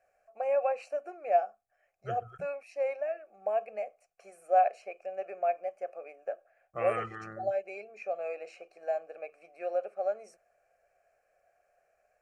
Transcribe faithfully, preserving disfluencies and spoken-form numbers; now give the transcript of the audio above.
Yapmaya başladım ya. Hı hı. Yaptığım şeyler magnet, pizza şeklinde bir magnet yapabildim. Bu arada hiç Aynen. kolay değilmiş onu öyle şekillendirmek. Videoları falan izledim.